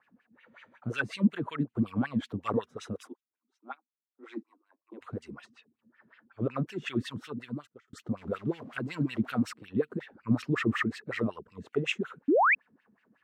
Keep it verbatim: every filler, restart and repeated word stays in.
А затем приходит понимание, что бороться с отсутствием сна – жизненная необходимость. В тысяча восемьсот девяносто шестом году один американский лекарь, наслушавшись жалоб неспящих,